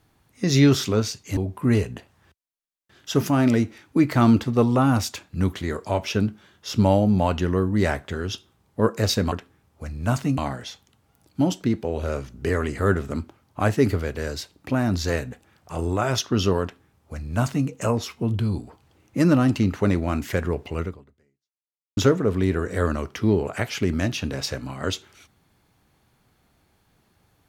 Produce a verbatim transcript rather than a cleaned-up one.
is useless in no grid. So finally, we come to the last nuclear option, small modular reactors, or S M R, when nothing R's. Most people have barely heard of them. I think of it as Plan Z, a last resort when nothing else will do. In the nineteen twenty-one federal political debate, Conservative leader Erin O'Toole actually mentioned S M Rs.